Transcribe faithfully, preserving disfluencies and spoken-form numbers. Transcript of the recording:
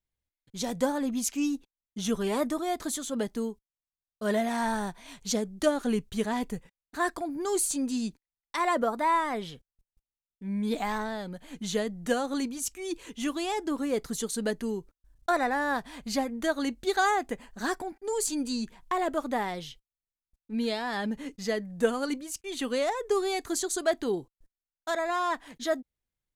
J'adore les biscuits. J'aurais adoré être sur ce bateau. Oh là là, j'adore les pirates. Raconte-nous, Cindy. À l'abordage. Miam, j'adore les biscuits. J'aurais adoré être sur ce bateau. Oh là là, j'adore les pirates. Raconte-nous, Cindy. À l'abordage. Miam, j'adore les biscuits. J'aurais adoré être sur ce bateau. Oh là là, j'adore